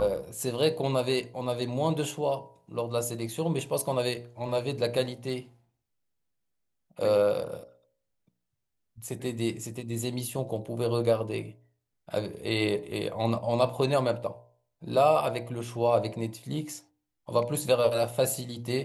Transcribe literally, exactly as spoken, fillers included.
Euh, c'est vrai qu'on avait, on avait moins de choix lors de la sélection, mais je pense qu'on avait, on avait de la qualité. Oui, Euh, c'était des, c'était des émissions qu'on pouvait regarder euh, et, et on, on apprenait en même temps. Là, avec le choix, avec Netflix, on va plus vers la facilité.